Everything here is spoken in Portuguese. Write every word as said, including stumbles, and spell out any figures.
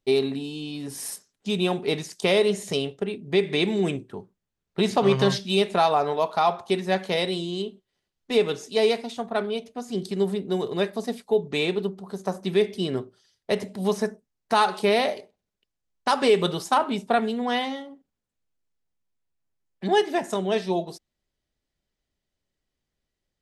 eles queriam, eles querem sempre beber muito. Principalmente Aham. antes de entrar lá no local, porque eles já querem ir bêbados. E aí a questão pra mim é tipo assim, que não, vi- não, não é que você ficou bêbado porque você tá se divertindo. É tipo, você tá, quer, tá bêbado, sabe? Isso pra mim não é, não é diversão, não é jogo.